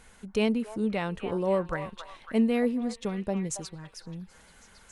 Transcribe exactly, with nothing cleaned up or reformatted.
Dandy flew down to a lower branch, and there he was joined by Missus Waxwing.